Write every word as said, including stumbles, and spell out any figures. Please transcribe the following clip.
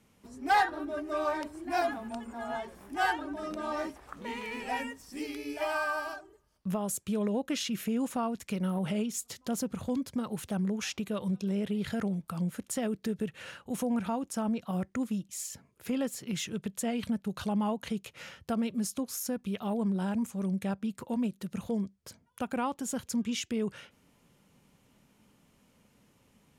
З небом мною, з небом мною, з neben uns liegen sie an. Was biologische Vielfalt genau heisst, das bekommt man auf dem lustigen und lehrreichen Rundgang erzählt über, auf unterhaltsame Art und Weise. Vieles ist überzeichnet und klamaukig, damit man es draussen bei allem Lärm vor der Umgebung auch mitbekommt. Da geraten sich zum Beispiel